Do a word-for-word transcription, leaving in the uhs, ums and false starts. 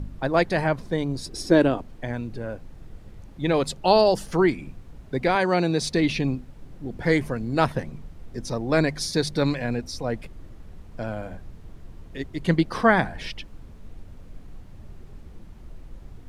I like to have things set up, and, uh, you know, it's all free. The guy running this station will pay for nothing. It's a Linux system, and it's like, uh, it, it can be crashed.